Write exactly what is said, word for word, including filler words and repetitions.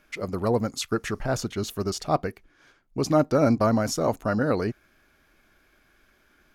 of the relevant scripture passages for this topic was not done by myself primarily.